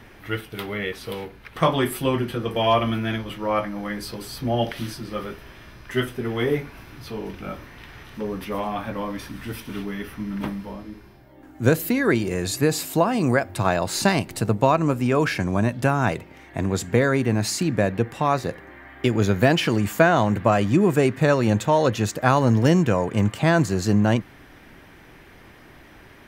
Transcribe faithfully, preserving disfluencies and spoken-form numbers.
drifted away. So probably floated to the bottom and then it was rotting away. So small pieces of it drifted away. So the lower jaw had obviously drifted away from the main body. The theory is this flying reptile sank to the bottom of the ocean when it died and was buried in a seabed deposit. It was eventually found by U of A paleontologist Alan Lindo in Kansas in nineteen